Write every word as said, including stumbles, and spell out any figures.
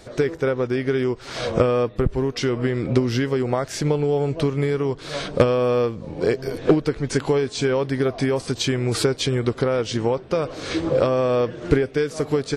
tek treba da igraju, preporučio bi im da uživaju maksimalno u ovom turniru, utakmice koje će odigrati ostaće im u sećanju do kraja života, prijateljstva koje će